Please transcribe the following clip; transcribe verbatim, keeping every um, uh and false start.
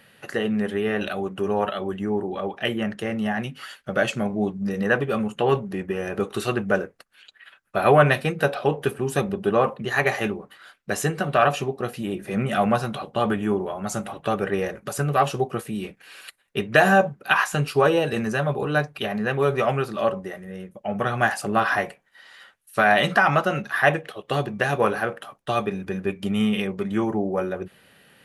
هتلاقي إن الريال أو الدولار أو اليورو أو أيًا كان يعني ما بقاش موجود، لإن ده بيبقى مرتبط ب ب باقتصاد البلد. فهو إنك أنت تحط فلوسك بالدولار دي حاجة حلوة، بس أنت ما تعرفش بكرة في إيه، فاهمني؟ أو مثلًا تحطها باليورو أو مثلًا تحطها بالريال، بس أنت ما تعرفش بكرة في إيه. الدهب أحسن شوية، لإن زي ما باقول لك يعني زي ما باقول لك دي عملة الأرض، يعني عمرها ما هيحصل لها حاجة. فأنت عامةً حابب تحطها بالدهب والّا حابب تحطها بال بال بالجنيه باليورو والّا بال